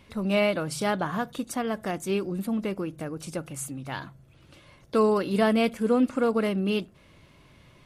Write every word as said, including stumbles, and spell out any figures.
통해 러시아 마하키찰라까지 운송되고 있다고 지적했습니다. 또 이란의 드론 프로그램 및